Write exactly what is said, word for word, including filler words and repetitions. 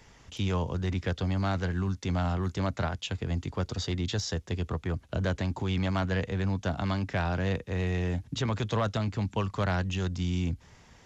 che io ho dedicato a mia madre, l'ultima, l'ultima traccia, che è ventiquattro sei diciassette, che è proprio la data in cui mia madre è venuta a mancare. E diciamo che ho trovato anche un po' il coraggio di